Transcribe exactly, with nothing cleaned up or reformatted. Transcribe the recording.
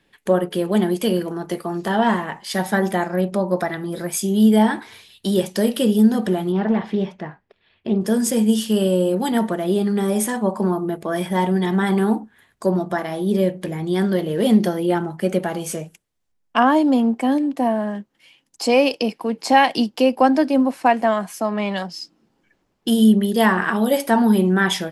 porque bueno, viste que como te contaba, ya falta re poco para mi recibida y estoy queriendo planear la fiesta. Entonces dije, bueno, por ahí en una de esas vos como me podés dar una mano como para ir eh, planeando el evento, digamos, ¿qué te parece? Ay, me encanta. Che, escucha, ¿y qué? ¿Cuánto tiempo falta más o menos? Y mirá, ahora estamos en mayo.